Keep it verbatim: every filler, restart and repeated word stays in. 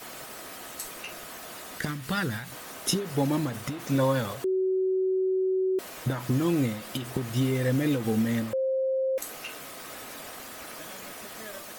Kampala tie boma madit loyo. Dak nonge iko diere me logo meno.